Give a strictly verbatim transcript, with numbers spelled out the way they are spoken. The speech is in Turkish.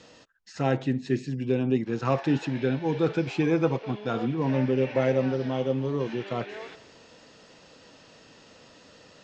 Sakin, sessiz bir dönemde gideriz. Hafta içi bir dönem. Orada tabii şeylere de bakmak lazım değil mi? Onların böyle bayramları mayramları oluyor. Tatil